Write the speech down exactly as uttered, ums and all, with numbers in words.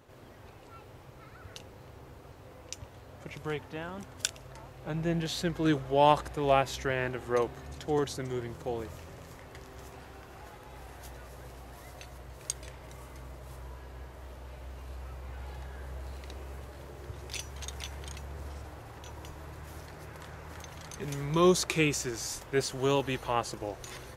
Put your brake down. And then just simply walk the last strand of rope towards the moving pulley. In most cases, this will be possible.